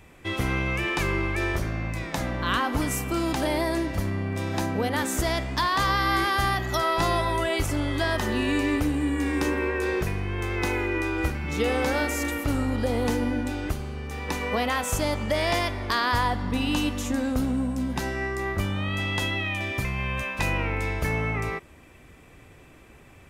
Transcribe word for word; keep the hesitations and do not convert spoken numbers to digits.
I was fooling when I said I'd always love you. Just fooling when I said that I'd be true.